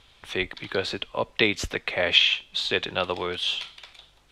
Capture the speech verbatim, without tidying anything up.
config because it updates the cache set, in other words.